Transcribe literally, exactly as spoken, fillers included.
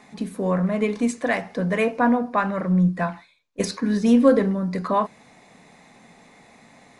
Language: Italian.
multiforme del distretto Drepano-Panormita, esclusivo del Monte Coffee